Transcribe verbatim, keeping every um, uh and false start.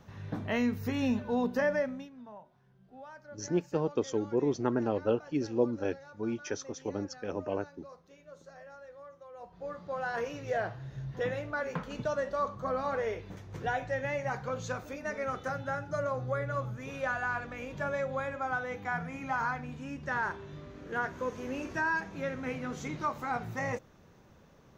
Vznik tohoto souboru znamenal velký zlom ve vývoji československého baletu. Tenéis marisquitos de todos colores. Ahí tenéis las consafinas que nos están dando los buenos días. La almejita de Huelva, la de Carril, las anillitas, las coquinitas y el mejilloncito francés.